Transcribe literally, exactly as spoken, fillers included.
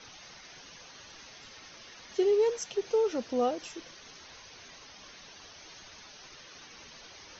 Деревенские тоже плачут.